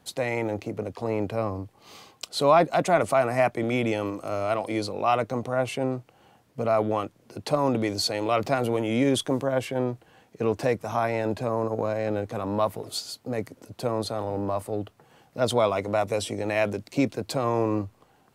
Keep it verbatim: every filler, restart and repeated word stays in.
stain and keeping a clean tone. So I, I try to find a happy medium. Uh, I don't use a lot of compression, but I want the tone to be the same. A lot of times when you use compression, it'll take the high-end tone away and it kind of muffles, make the tone sound a little muffled. That's what I like about this. You can add the, keep the tone